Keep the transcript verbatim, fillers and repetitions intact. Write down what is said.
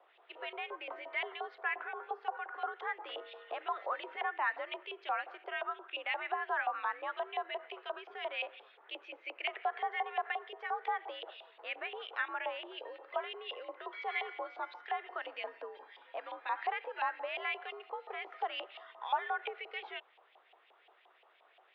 independent digital news platform को support करुथांती एवं ओडिशार राजनीति चलचित्र एवं क्रीड़ा विभागर मान्यगण्य व्यक्ति विषय रे किछि सीक्रेट कथा जानिबा पई कि चाहुथांती एबे ही हमर एही उत्कलिनी यूट्यूब चैनल को सब्सक्राइब करि दियंतु एवं पाखरे थिबा बेल आइकन को प्रेस करी ऑल नोटिफिकेशन